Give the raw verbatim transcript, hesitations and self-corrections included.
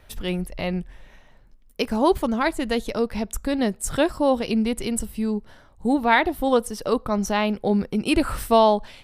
springt. En ik hoop van harte dat je ook hebt kunnen terughoren in dit interview hoe waardevol het dus ook kan zijn om in ieder geval